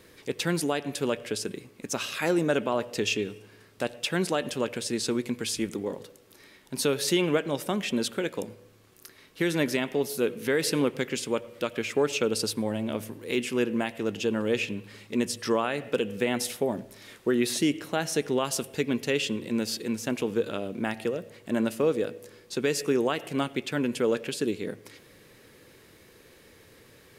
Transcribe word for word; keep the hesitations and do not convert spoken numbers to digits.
It turns light into electricity. It's a highly metabolic tissue that turns light into electricity so we can perceive the world. And so seeing retinal function is critical. Here's an example. It's a very similar pictures to what Doctor Schwartz showed us this morning of age-related macular degeneration in its dry but advanced form, where you see classic loss of pigmentation in, this, in the central uh, macula and in the fovea. So basically, light cannot be turned into electricity here.